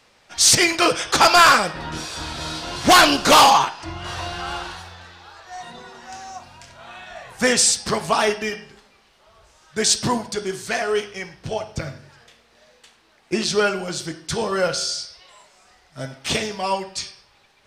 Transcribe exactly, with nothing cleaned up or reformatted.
single command, one God. This provided, this proved to be very important. Israel was victorious and came out